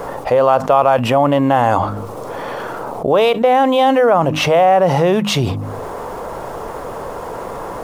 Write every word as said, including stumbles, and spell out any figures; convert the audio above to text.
Hell, I thought I'd join in now. Way down yonder on a Chattahoochee.